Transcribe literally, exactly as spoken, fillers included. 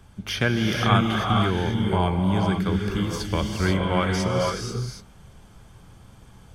Celli ad trio or musical piece for three voices.